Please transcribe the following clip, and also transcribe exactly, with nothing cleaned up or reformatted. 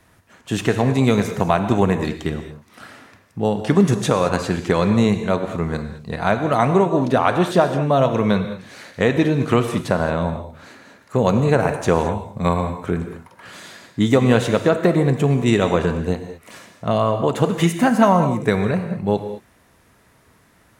주식회사 홍진경에서 더 만두 보내드릴게요. 뭐 기분 좋죠. 사실 이렇게 언니라고 부르면. 예, 안 그러고 이제 아저씨 아줌마라고 그러면 애들은 그럴 수 있잖아요. 그 언니가 낫죠. 어, 그러니까. 이경여 씨가 뼈 때리는 쫑디라고 하셨는데, 어, 뭐 저도 비슷한 상황이기 때문에 뭐